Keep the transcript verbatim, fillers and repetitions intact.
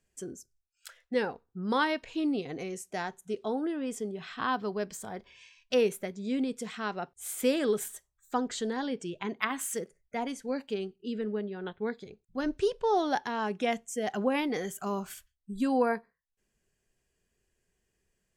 No, my opinion is that the only reason you have a website is that you need to have a sales functionality and asset that is working even when you're not working. When people uh, get uh, awareness of your